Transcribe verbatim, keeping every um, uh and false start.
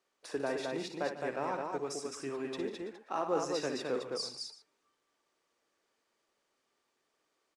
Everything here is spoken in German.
Vielleicht nicht beim Irak oberste Priorität, aber sicherlich bei uns.